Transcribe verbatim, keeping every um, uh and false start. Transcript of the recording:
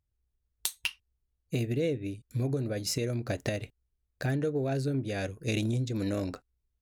Ebiro ebi muhogo nibagiseera omu katare kandi obu waaza omu byaro eri nyingi munonga.